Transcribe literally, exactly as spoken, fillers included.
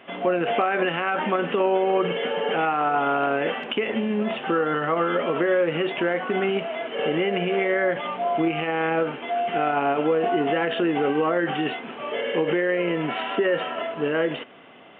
One of the five and a half month old uh, kittens for her ovarian hysterectomy. And in here we have uh, what is actually the largest ovarian cyst that I've seen.